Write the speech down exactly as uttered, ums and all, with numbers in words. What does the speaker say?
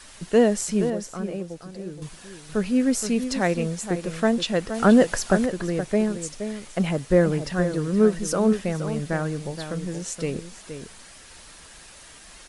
This he this was unable to do, for he received tidings that the French had unexpectedly advanced, and had barely time to remove his own family and valuables from his estate.